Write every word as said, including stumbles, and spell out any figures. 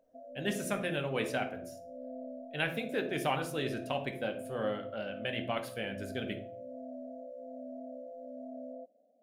And this is something that always happens. And I think that this honestly is a topic that for uh, many Bucks fans is going to be